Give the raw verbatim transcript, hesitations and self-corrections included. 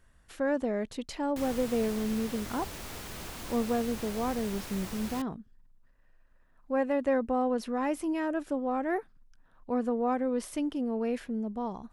Further, to tell whether they were moving up or whether the water was moving down. Whether their ball was rising out of the water or the water was sinking away from the ball.